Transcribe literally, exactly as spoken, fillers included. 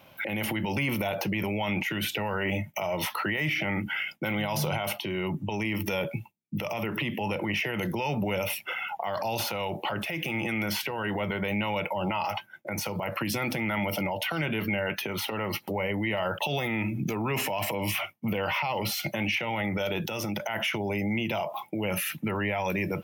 And if we believe that to be the one true story of creation, then we also have to believe that the other people that we share the globe with are also partaking in this story, whether they know it or not. And so by presenting them with an alternative narrative sort of way, we are pulling the roof off of their house and showing that it doesn't actually meet up with the reality that